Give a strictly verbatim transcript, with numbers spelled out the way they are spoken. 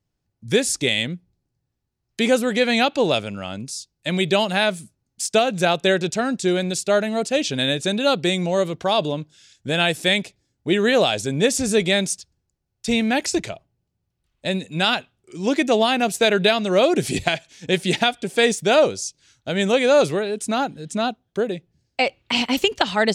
this game because we're giving up eleven runs and we don't have studs out there to turn to in the starting rotation. And it's ended up being more of a problem than I think we realized. And this is against Team Mexico. And not look at the lineups that are down the road if you have, if you have to face those. I mean, look at those. We're, it's not it's not pretty. I think the hardest